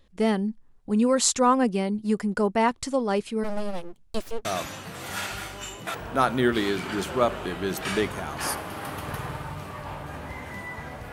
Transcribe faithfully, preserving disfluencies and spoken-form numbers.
Then, when you are strong again, you can go back to the life you are leading. If you... Uh, not nearly as disruptive as the big house.